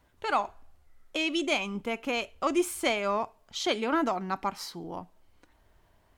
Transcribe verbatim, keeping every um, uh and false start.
Però è evidente che Odisseo sceglie una donna par suo.